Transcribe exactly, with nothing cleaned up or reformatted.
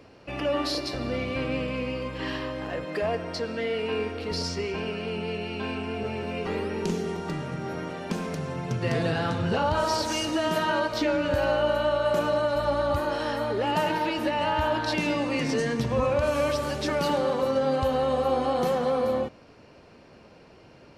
Close to me, I've got to make you see that I'm lost without your love. Life without you isn't worth the trouble of.